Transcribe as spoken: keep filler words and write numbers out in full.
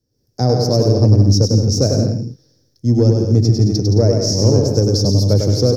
outside of one hundred and seven percent, you weren't admitted into the race unless there was some special circumstance.